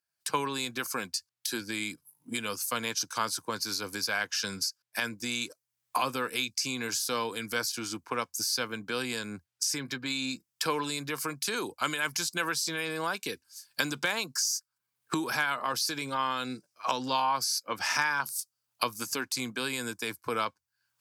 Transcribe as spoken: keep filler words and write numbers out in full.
totally indifferent to the, you know, financial consequences of his actions. And the other eighteen or so investors who put up the seven billion dollars seem to be totally indifferent too. I mean, I've just never seen anything like it. And the banks who ha- are sitting on a loss of half of the thirteen billion dollars that they've put up